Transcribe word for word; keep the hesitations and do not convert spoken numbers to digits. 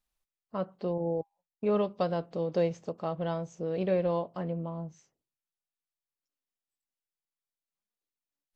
あと、ヨーロッパだとドイツとかフランス、いろいろあります。